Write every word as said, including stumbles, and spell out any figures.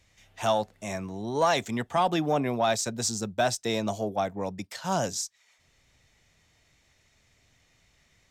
health, and life. And you're probably wondering why I said this is the best day in the whole wide world, because